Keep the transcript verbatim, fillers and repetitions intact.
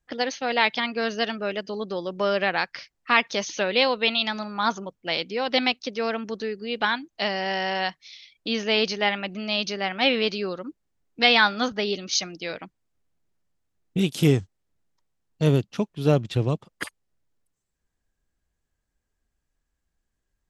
Şarkıları söylerken gözlerim böyle dolu dolu bağırarak herkes söylüyor. O beni inanılmaz mutlu ediyor. Demek ki diyorum bu duyguyu ben eee, izleyicilerime, dinleyicilerime veriyorum ve yalnız değilmişim diyorum. Peki, evet çok güzel bir cevap.